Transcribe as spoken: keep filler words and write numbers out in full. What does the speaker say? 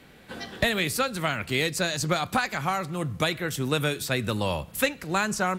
Anyway, Sons of Anarchy, it's, a, it's about a pack of hard-nosed bikers who live outside the law. Think Lance Armstrong.